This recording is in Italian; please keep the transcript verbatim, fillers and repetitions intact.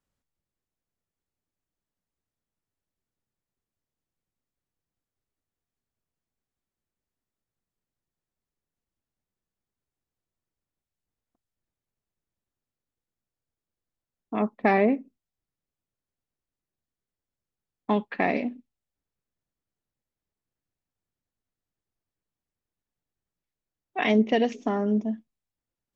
Ok, ok. È interessante.